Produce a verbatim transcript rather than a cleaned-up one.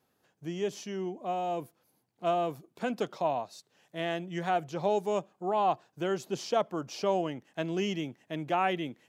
the issue of, of Pentecost. And you have Jehovah Ra. There's the shepherd showing and leading and guiding